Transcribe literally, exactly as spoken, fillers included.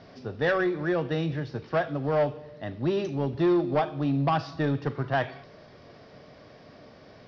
the very real dangers that threaten the world, and we will do what we must do to protect